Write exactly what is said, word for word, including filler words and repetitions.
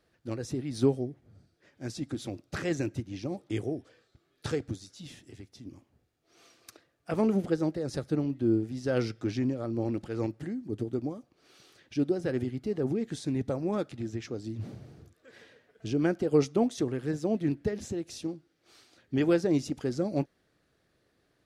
dans la série Zorro, ainsi que son très intelligent héros, très positif, effectivement. Avant de vous présenter un certain nombre de visages que généralement on ne présente plus autour de moi, je dois à la vérité d'avouer que ce n'est pas moi qui les ai choisis. Je m'interroge donc sur les raisons d'une telle sélection. Mes voisins ici présents ont